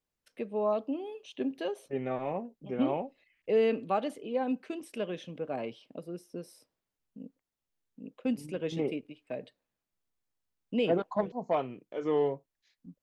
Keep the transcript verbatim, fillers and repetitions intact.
geworden. Stimmt das? Genau, Mhm. genau. Ähm, war das eher im künstlerischen Bereich? Also ist das eine künstlerische Nee, Tätigkeit? also Nee. kommt drauf an. Also